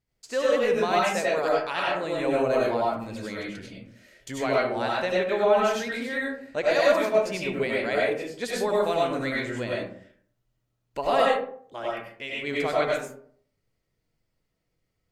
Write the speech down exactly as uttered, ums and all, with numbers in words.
still in the mindset where I don't really know what I want from this Ranger team. Do I want them to go on a streak here? Like, I always want the team to win, right? It's just more fun when the Rangers win. But, like, we were talking about this